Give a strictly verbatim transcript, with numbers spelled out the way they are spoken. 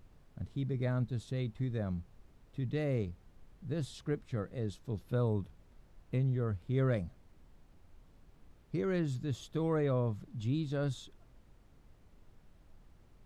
And he began to say to them, Today this scripture is fulfilled in your hearing. Here is the story of Jesus